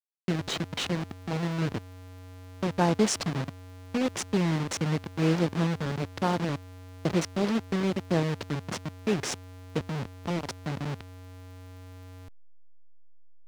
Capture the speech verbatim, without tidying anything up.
Chin and movie. For by this time, he experienced in the degrees of hunger and exhaustion that his present irritability was increased, if not almost permanent.